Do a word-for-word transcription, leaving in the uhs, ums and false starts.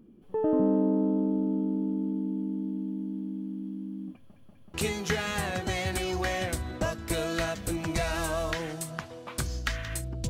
Can drive anywhere, buckle up and go.